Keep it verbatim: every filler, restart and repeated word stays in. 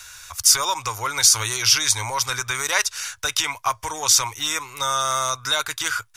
в целом довольны своей жизнью. Можно ли доверять таким опросам и э, для каких